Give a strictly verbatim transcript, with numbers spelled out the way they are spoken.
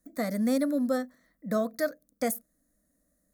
തരുന്നതിന് മുമ്പ് doctor test